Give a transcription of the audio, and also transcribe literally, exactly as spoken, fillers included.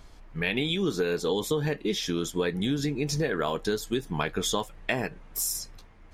Many users also had issues when using Internet routers with Microsoft Ants.